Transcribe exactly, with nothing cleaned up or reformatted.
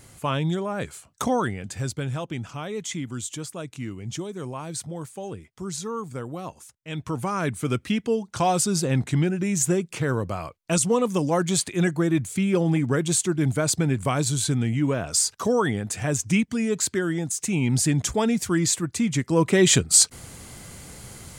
Find your life. Corient has been helping high achievers just like you enjoy their lives more fully, preserve their wealth, and provide for the people, causes, and communities they care about. As one of the largest integrated fee-only registered investment advisors in the U S, Corient has deeply experienced teams in twenty-three strategic locations.